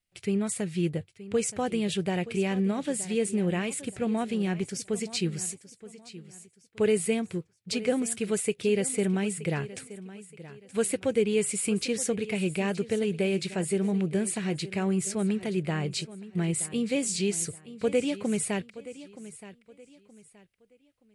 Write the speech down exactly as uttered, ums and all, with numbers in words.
em nossa vida, pois podem ajudar a criar novas vias neurais que promovem hábitos positivos. Por exemplo, digamos que você queira ser mais grato. Você poderia se sentir sobrecarregado pela ideia de fazer uma mudança radical em sua mentalidade, mas, em vez disso, poderia começar